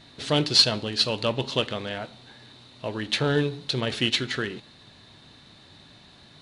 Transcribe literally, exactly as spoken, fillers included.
front assembly, so I'll double click on that. I'll return to my feature tree.